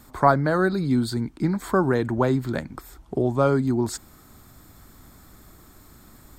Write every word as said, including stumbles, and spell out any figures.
primarily using infrared wavelength, although you will